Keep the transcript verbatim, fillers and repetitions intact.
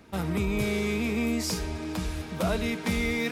ولی